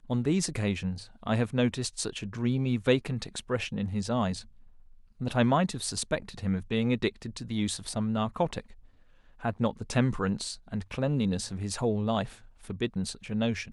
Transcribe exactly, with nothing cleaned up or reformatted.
On these occasions I have noticed such a dreamy, vacant expression in his eyes that I might have suspected him of being addicted to the use of some narcotic, had not the temperance and cleanliness of his whole life forbidden such a notion.